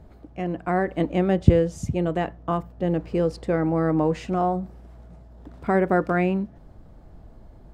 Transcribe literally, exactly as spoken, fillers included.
and art and images, you know, that often appeals to our more emotional part of our brain.